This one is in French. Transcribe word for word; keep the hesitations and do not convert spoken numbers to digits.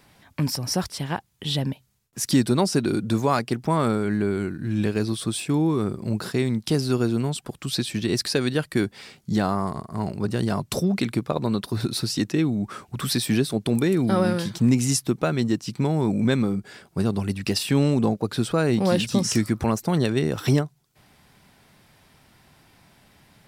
on ne s'en sortira jamais. Ce qui est étonnant, c'est de, de voir à quel point euh, le, les réseaux sociaux euh, ont créé une caisse de résonance pour tous ces sujets. Est-ce que ça veut dire qu'il y a un, un, on va dire, il y a un trou quelque part dans notre société où, où tous ces sujets sont tombés, ou ah ouais, qui, ouais. qui n'existent pas médiatiquement, ou même euh, on va dire dans l'éducation ou dans quoi que ce soit, et ouais, qui, qui, que, que pour l'instant il n'y avait rien?